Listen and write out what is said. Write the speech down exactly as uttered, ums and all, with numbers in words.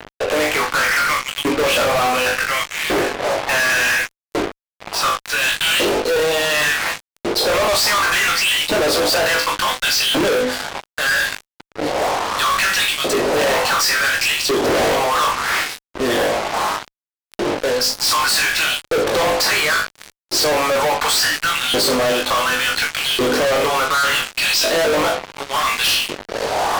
tänker ihop det kan vara då känner varandra jättebra. Eh, så att eh, ska man se om det blir något liknande som så här helt spontant nu. Eh, jag kan tänka mig att det kan se väldigt likt ut imorgon. Som det ser ut här. De tre som var på sidan som är uttalar i V-truppen. Låneberg, Kajsa Elm och Anders.